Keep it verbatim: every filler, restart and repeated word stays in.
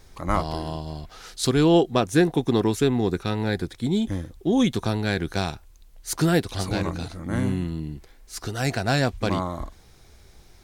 かなという。あ、それをまあ全国の路線網で考えたときに、ええ、多いと考えるか少ないと考えるか。そうなんですよね。うん、少ないかなやっぱり、まあ